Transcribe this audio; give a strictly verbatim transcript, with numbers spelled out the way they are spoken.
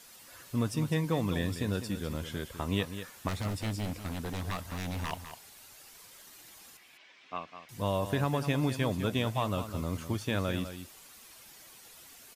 那么今天跟我们连线的记者呢是唐烨，马上接进唐烨的电话。唐烨你好。好好。呃，非常抱歉，目前我们的电话呢可能出现了一